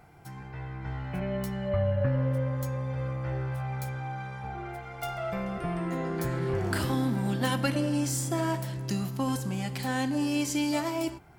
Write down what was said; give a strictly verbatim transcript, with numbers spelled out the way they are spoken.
Como la brisa, tu voz me acaricia y